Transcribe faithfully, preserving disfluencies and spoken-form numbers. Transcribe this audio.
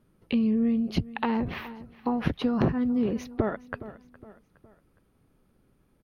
in Range F of Johannesburg.